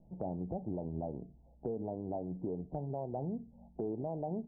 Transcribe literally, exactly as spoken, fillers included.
cảm giác lành lạnh, từ lành lành chuyển sang lo lắng, từ lo lắng